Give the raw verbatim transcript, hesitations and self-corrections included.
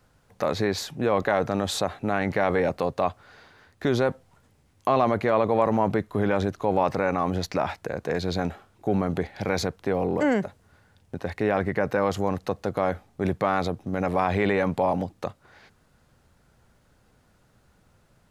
Mutta siis joo, käytännössä näin kävi ja tota, kyllä se alamäki alkoi varmaan pikkuhiljaa siitä kovaa treenaamisesta lähteä, et ei se sen kummempi resepti ollut. Mm. Että nyt ehkä jälkikäteen olisi voinut totta kai ylipäänsä mennä vähän hiljempaa, mutta